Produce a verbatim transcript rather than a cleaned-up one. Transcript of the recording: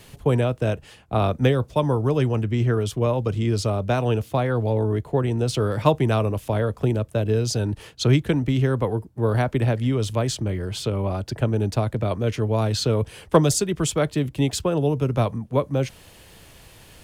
point out that uh, Mayor Plummer really wanted to be here as well, but he is uh, battling a fire while we're recording this, or helping out on a fire, a cleanup that is, and so he couldn't be here, but we're, we're happy to have you as vice mayor, so uh, to come in and talk about Measure Y. So from a city perspective, can you explain a little bit about what Measure